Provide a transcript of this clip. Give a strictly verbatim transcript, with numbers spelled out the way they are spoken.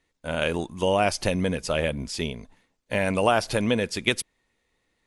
Uh, the last ten minutes I hadn't seen. And the last ten minutes, it gets